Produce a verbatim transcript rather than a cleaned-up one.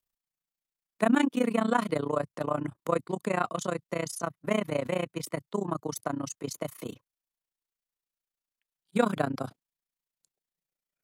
Tämän kirjan lähdeluettelon voit lukea osoitteessa double-u double-u double-u piste tuumakustannus piste fi. Johdanto.